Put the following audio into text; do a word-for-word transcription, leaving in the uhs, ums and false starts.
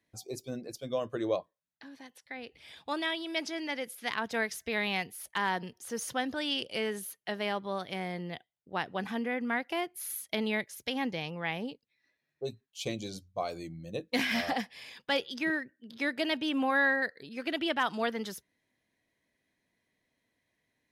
it's, it's been it's been going pretty well. Oh, that's great. Well, now you mentioned that it's the outdoor experience. Um, so Swimply is available in what, one hundred markets, and you're expanding, right? It changes by the minute. Uh, but you're you're going to be more, you're going to be about more than just